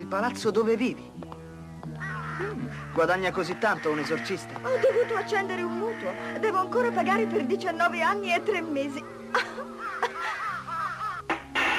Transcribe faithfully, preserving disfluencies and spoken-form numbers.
Il palazzo dove vivi? Mm. Guadagna così tanto un esorcista? Ho dovuto accendere un mutuo. Devo ancora pagare per diciannove anni e tre mesi.